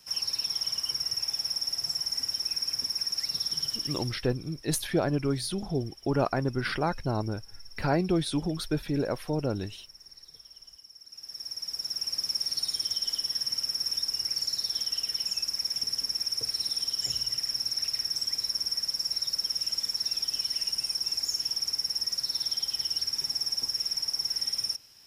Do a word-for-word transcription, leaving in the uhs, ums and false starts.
Unter bestimmten Umständen ist für eine Durchsuchung oder eine Beschlagnahme kein Durchsuchungsbefehl erforderlich.